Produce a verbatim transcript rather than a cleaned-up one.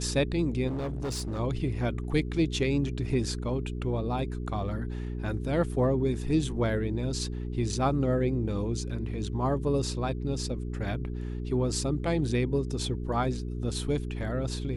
setting in of the snow, he had quickly changed his coat to a like color, and therefore with his wariness, his unerring nose, and his marvelous lightness of tread, he was sometimes able to surprise the swift hare asleep.